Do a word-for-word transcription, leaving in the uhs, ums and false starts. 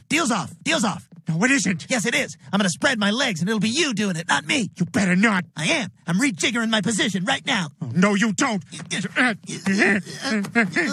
Deal's off. Deal's off. No, it isn't. Yes, it is. I'm going to spread my legs, and it'll be you doing it, not me. You better not. I am. I'm rejiggering my position right now. Oh, no, you don't.